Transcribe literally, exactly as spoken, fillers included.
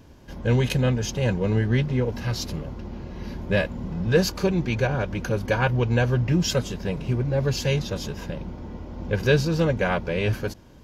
then we can understand when we read the Old Testament that this couldn't be God, because God would never do such a thing. He would never say such a thing. If this isn't agape, if it's